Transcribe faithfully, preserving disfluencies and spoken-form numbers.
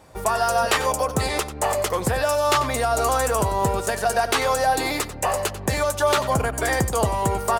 Fala la digo por ti, con celo mi adoro, sexo de aquí o de allí, digo cholo con respeto.